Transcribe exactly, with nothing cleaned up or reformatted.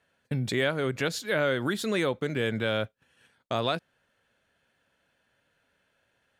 And yeah, it just uh, recently opened, and uh, uh, last